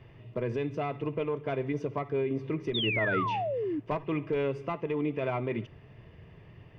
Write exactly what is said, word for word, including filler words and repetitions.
Prezența trupelor care vin să facă instrucție militară aici. Faptul că Statele Unite ale Americii